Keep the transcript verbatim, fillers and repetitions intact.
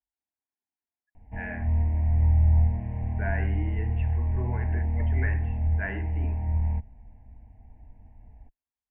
É. Daí a gente foi pro Empresa Outlet. Daí sim.